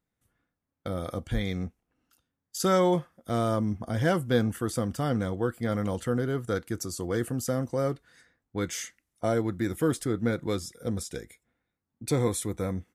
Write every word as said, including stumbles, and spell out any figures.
uh, a pain. So um, I have been for some time now working on an alternative that gets us away from SoundCloud, which I would be the first to admit was a mistake to host with them.